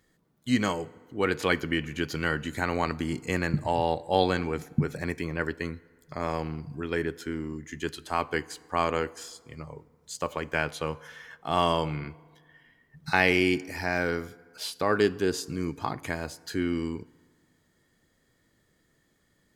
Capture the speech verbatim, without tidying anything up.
you know what it's like to be a jiu-jitsu nerd. You kind of want to be in and all all in with with anything and everything um, related to jiu-jitsu topics, products, you know, stuff like that. So um, I have started this new podcast to